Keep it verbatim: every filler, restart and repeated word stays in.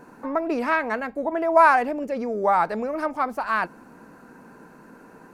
บางดีถ้างั้นนะกูก็ไม่ได้ว่าอะไรถ้ามึงจะอยู่อ่ะแต่มึงต้องทำความสะอาด